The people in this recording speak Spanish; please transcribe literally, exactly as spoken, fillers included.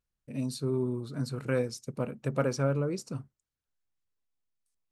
en sus, en sus redes. ¿Te, pare- te parece haberla visto?